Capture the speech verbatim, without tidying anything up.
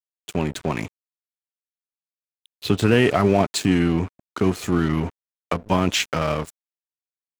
twenty twenty. So today I want to go through a bunch of